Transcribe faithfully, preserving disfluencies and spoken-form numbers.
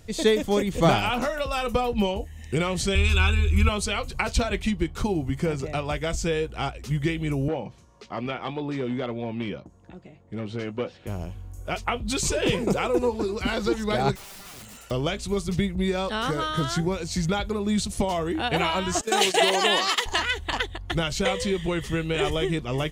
It's Shade forty-five. Now, I heard a lot about Mo. You know what I'm saying? I didn't. You know what I'm saying? I, I try to keep it cool because, okay. I, like I said, I, you gave me the warmth. I'm not. I'm a Leo. You got to warm me up. Okay. You know what I'm saying? But I, I'm just saying. I don't know. As everybody, like, Alexa wants to beat me up because uh-huh. she wants. She's not gonna leave Safari, uh-huh. and I understand what's going on. Now, shout out to your boyfriend, man. I like it. I like.